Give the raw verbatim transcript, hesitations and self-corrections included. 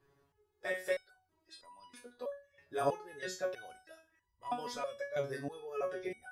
Perfecto. Estamos listos. La orden es categórica. Vamos a atacar de nuevo a la pequeña.